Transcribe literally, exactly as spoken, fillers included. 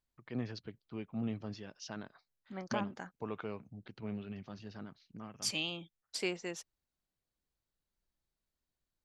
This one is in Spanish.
Creo que en ese aspecto tuve como una infancia sana. Me Bueno, encanta. por lo que veo, como que tuvimos una infancia sana, la verdad. Sí, sí, sí, sí.